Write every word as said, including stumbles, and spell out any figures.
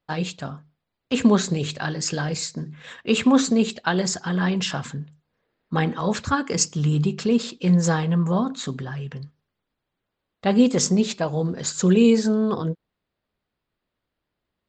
leichter. Ich muss nicht alles leisten. Ich muss nicht alles allein schaffen. Mein Auftrag ist lediglich, in seinem Wort zu bleiben. Da geht es nicht darum, es zu lesen und